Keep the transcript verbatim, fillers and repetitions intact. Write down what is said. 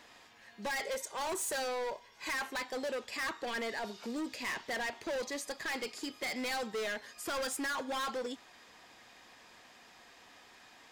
but it's also have like a little cap on it of glue cap that I pull just to kind of keep that nail there so it's not wobbly.